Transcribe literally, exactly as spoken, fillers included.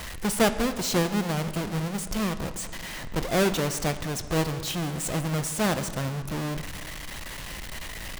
For supper, the shaggy man got one of his tablets, but Ojo stuck to his bread and cheese as the most satisfying food.